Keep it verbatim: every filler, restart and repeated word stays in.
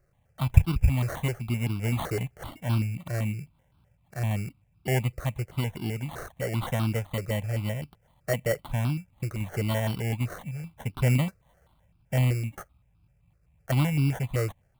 I picture myself doing research on um, um, all the public health orders that we signed off by God Hazard at that time. I think it was July, August, September. And I want to use those